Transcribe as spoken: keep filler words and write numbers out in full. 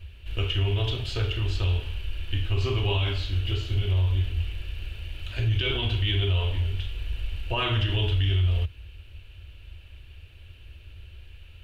But you will not upset yourself, because otherwise you're just in an argument. And you don't want to be in an argument. Why would you want to be in an argument?